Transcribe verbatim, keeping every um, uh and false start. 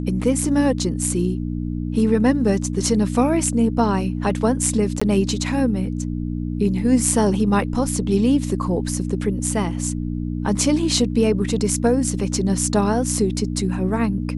In this emergency, he remembered that in a forest nearby had once lived an aged hermit, in whose cell he might possibly leave the corpse of the princess, until he should be able to dispose of it in a style suited to her rank.